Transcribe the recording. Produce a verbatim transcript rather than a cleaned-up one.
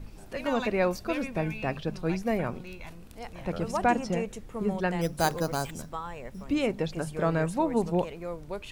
Z tego materiału skorzystali także Twoi znajomi. Takie wsparcie jest dla mnie bardzo ważne. Wbijaj też na stronę w w w